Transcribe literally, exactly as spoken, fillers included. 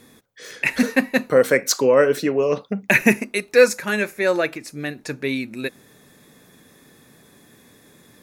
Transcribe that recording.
perfect score, if you will. It does kind of feel like it's meant to be li-